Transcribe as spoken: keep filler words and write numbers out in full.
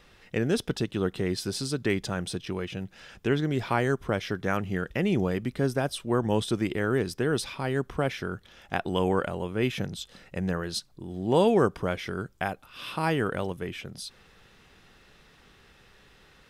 And in this particular case, this is a daytime situation. There's going to be higher pressure down here anyway because that's where most of the air is. There is higher pressure at lower elevations, and there is lower pressure at higher elevations.